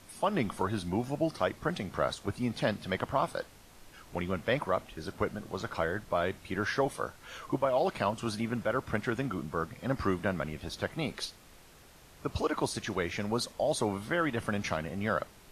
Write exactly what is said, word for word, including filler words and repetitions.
funding for his movable type printing press with the intent to make a profit. When he went bankrupt, his equipment was acquired by Peter Schoeffer, who by all accounts was an even better printer than Gutenberg and improved on many of his techniques. The political situation was also very different in China and Europe.